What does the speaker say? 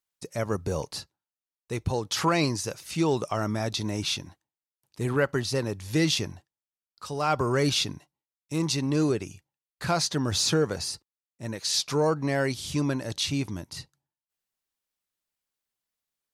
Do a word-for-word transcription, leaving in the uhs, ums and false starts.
ever built. They pulled trains that fueled our imagination. They represented vision, collaboration, ingenuity, customer service, and extraordinary human achievement.